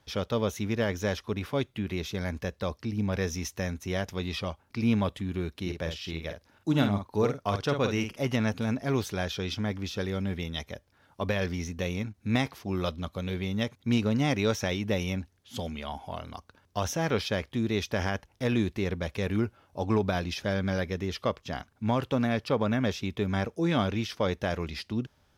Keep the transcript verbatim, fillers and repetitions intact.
és a tavaszi virágzáskori fagytűrés jelentette a klímarezisztenciát, vagyis a klímatűrő képességet. Ugyanakkor a csapadék egyenetlen eloszlása is megviseli a növényeket. A belvíz idején megfulladnak a növények, míg a nyári aszály idején szomjan halnak. A szárazságtűrés tehát előtérbe kerül a globális felmelegedés kapcsán. Martonell Csaba nemesítő már olyan rizsfajtáról is tud,